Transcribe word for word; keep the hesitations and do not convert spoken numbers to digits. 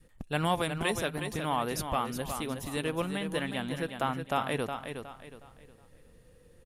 La nuova impresa continuò ad espandersi considerevolmente negli anni settanta e ottanta.